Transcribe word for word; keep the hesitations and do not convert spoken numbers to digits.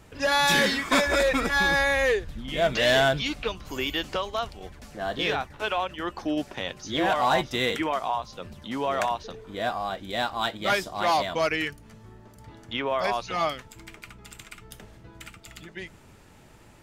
Yay, you did it! Yay! You yeah, did. man. You completed the level. Yeah, I did. You got put on your cool pants. You yeah, are I awesome. did. You are awesome. You are yeah. awesome. Yeah, I, yeah, I, yes, nice I job, am. buddy. You are nice awesome. Job. You be